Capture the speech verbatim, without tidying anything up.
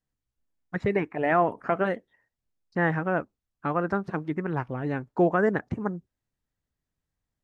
ไม่ใช่เด็กกันแล้วเขาก็เลยใช่เขาก็แบบเขาก็เลยต้องทำกินที่มันหลากหลายอย่างโกการ์เด้นอ่ะที่มัน